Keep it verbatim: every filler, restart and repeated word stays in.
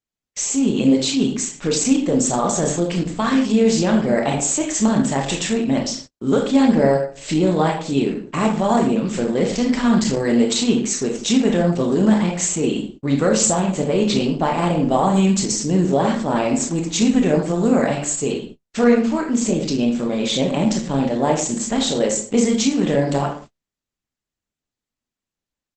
C in the cheeks perceive themselves as looking five years younger at six months after treatment. Look younger, feel like you. Add volume for lift and contour in the cheeks with Juvederm Voluma X C. Reverse signs of aging by adding volume to smooth laugh lines with Juvederm Volure X C. For important safety information and to find a licensed specialist, visit Juvederm dot com.